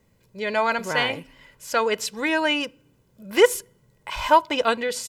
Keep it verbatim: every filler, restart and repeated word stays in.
You know what I'm right. saying? So it's really, this helped me understand